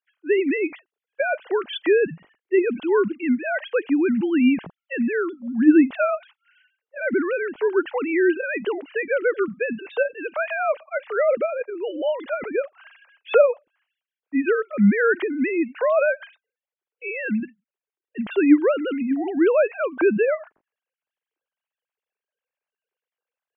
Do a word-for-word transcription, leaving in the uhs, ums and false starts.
they make. Fat forks good. They absorb impacts like you wouldn't believe, and they're really tough. And I've been running for over twenty years, and I don't think I've ever been to set, and if I have, I forgot about it. It was a long time ago. So, these are American-made products, and until you run them, you won't realize how good they are.